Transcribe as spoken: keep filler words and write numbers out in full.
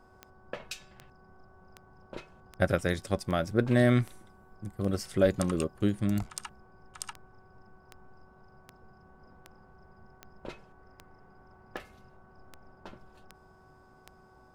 Ja, tatsächlich trotzdem mal eins mitnehmen. Dann können wir das vielleicht nochmal überprüfen.